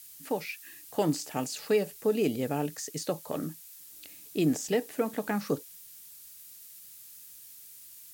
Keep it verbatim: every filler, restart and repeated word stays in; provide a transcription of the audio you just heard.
Fors, konsthallschef på Liljevalchs i Stockholm. Insläpp från klockan sjutton.